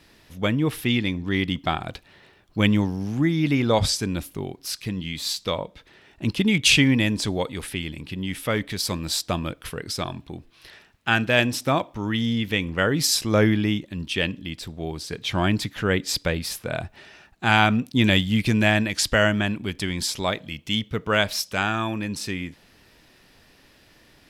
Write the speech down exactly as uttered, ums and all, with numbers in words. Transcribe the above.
When you're feeling really bad, when you're really lost in the thoughts, can you stop? And can you tune into what you're feeling? Can you focus on the stomach, for example? And then start breathing very slowly and gently towards it, trying to create space there. Um, you know, you can then experiment with doing slightly deeper breaths down into